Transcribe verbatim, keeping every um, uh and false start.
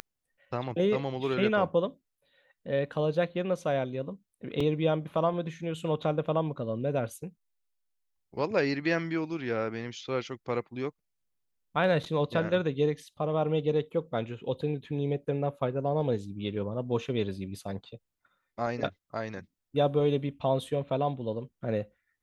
Tamam Şey, tamam olur öyle şey ne yapalım. yapalım? Ee, kalacak yeri nasıl ayarlayalım? Airbnb falan mı düşünüyorsun? Otelde falan mı kalalım? Ne dersin? Vallahi Airbnb olur ya. Benim şu sıralar çok para pulu yok. Aynen, şimdi Yani otellere de gereksiz para vermeye gerek yok bence. Otelin tüm nimetlerinden faydalanamayız gibi geliyor bana. Boşa veririz gibi sanki. Ya, aynen aynen. ya böyle bir pansiyon falan bulalım. Hani